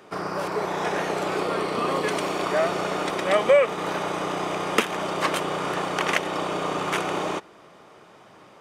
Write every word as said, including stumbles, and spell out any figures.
Now look.